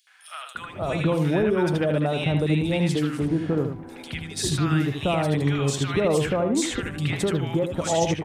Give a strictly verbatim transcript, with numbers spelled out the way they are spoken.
uh, going way over that amount of time, but in the end, they, they did sort of give you the sign and you know to go. So I didn't sort of get to all the